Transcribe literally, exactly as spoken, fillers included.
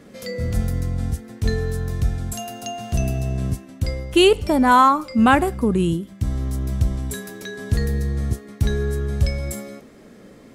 కీర్తన మడకుడి.